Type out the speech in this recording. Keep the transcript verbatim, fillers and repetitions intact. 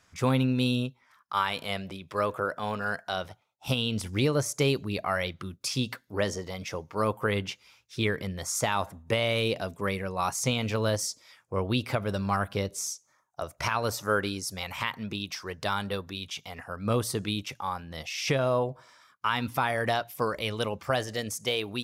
Joining me, I am the broker owner of Haynes Real Estate. We are a boutique residential brokerage here in the South Bay of Greater Los Angeles, where we cover the markets of Palos Verdes, Manhattan Beach, Redondo Beach, and Hermosa Beach on this show. I'm fired up for a little President's Day week.